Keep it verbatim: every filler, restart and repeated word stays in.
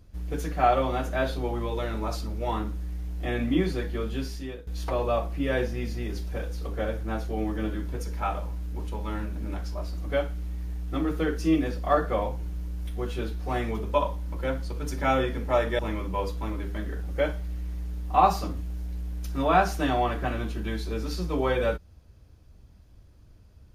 pizzicato, and that's actually what we will learn in lesson one. And in music, you'll just see it spelled out P I Z Z is pizz, okay? And that's when we're going to do pizzicato, which we'll learn in the next lesson, okay? Number thirteen is arco, which is playing with the bow, okay? So pizzicato, you can probably get playing with the bow, it's playing with your finger, okay? Awesome. And the last thing I want to kind of introduce is this is the way that